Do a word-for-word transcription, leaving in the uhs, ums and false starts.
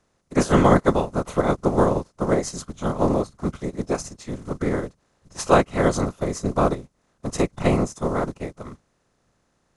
It is remarkable that throughout the world, the races which are almost completely destitute of a beard dislike hairs on the face and body, and take pains to eradicate them.